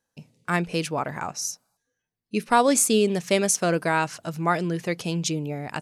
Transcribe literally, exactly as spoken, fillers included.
I'm Paige Waterhouse. You've probably seen the famous photograph of Martin Luther King Junior at